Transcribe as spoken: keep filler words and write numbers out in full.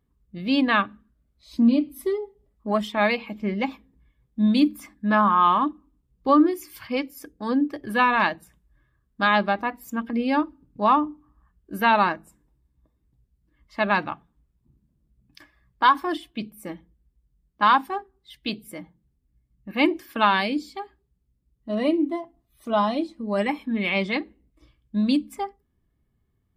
فينا شنيتزل هو شريحة اللحم mit مع بومس فريتس und زارات مع البطاطس مقلية وزارات شردة. Tafelspitze Tafelspitze Rindfleisch Rindfleisch هو لحم العجل mit